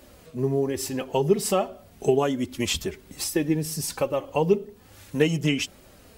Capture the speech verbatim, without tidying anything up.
numunesini alırsa olay bitmiştir. İstediğiniz siz kadar alın, neyi değiştirin?